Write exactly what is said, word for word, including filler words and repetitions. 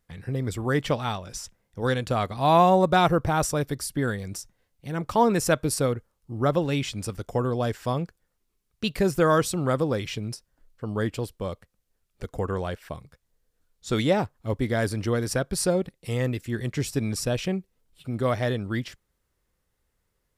And her name is Rachel Alice. And we're going to talk all about her past life experience. And I'm calling this episode Revelations of the Quarter Life Funk because there are some revelations from Rachel's book, The Quarter Life Funk. So yeah, I hope you guys enjoy this episode. And if you're interested in the session, you can go ahead and reach